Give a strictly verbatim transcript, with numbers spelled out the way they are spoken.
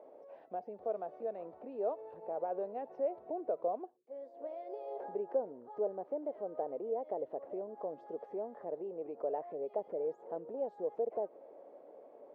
Más información en crio, acabado en h punto com. Bricón, tu almacén de fontanería, calefacción, construcción, jardín y bricolaje de Cáceres, amplía su oferta